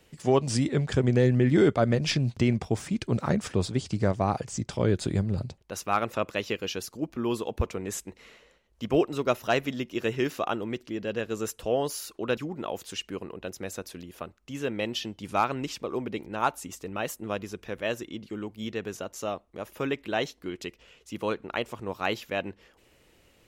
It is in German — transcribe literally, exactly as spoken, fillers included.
wurden sie im kriminellen Milieu, bei Menschen, denen Profit und Einfluss wichtiger war als die Treue zu ihrem Land. Das waren verbrecherische, skrupellose Opportunisten. Die boten sogar freiwillig ihre Hilfe an, um Mitglieder der Resistance oder Juden aufzuspüren und ans Messer zu liefern. Diese Menschen, die waren nicht mal unbedingt Nazis, den meisten war diese perverse Ideologie der Besatzer ja völlig gleichgültig. Sie wollten einfach nur reich werden.